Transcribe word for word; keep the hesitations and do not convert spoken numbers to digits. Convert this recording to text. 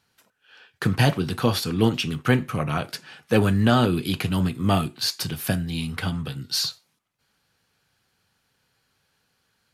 Compared with the cost of launching a print product, there were no economic moats to defend the incumbents.